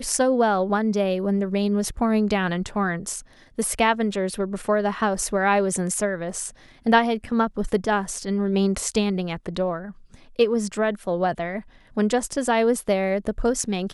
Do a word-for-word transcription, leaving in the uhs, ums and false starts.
so well one day when the rain was pouring down in torrents. The scavengers were before the house where I was in service, and I had come up with the dust and remained standing at the door. It was dreadful weather, when just as I was there, the postman